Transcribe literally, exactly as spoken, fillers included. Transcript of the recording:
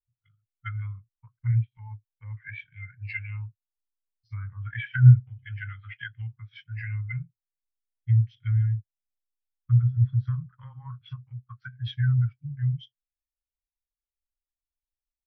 wenn man kann ich dort, darf ich äh, Ingenieur sein. Also ich bin auch Ingenieur, da steht drauf, dass ich Ingenieur bin. Und ähm, fand das interessant, aber ich habe auch tatsächlich während des Studiums